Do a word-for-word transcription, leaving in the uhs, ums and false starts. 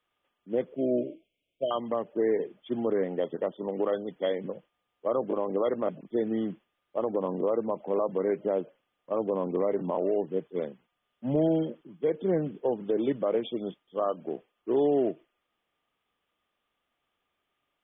nekufamba kwechimurenga chakasunungura nyika ino. Vanogona kunge vari madetainees, vanogona kunge vari macollaborators, vanogona kunge vari mawar veterans. Mu veterans of the liberation struggle, ndo